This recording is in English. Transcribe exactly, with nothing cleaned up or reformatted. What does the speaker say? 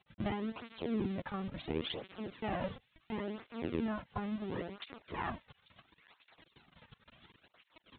then continue the conversation instead, and maybe not find the words out.